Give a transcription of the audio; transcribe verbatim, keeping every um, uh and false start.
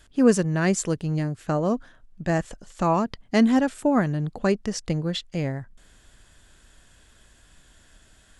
He was a nice-looking young fellow, Beth thought, and had a foreign and quite distinguished air.